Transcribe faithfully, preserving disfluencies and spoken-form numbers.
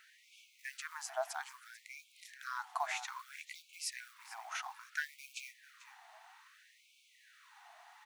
Będziemy zwracać uwagę na kościoły, kaplice jubileuszowe, tak wiecie.